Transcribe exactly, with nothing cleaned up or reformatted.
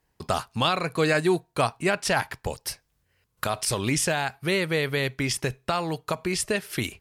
Marko ja Jukka ja Jackpot. Katso lisää double-u double-u double-u piste tallukka piste fi.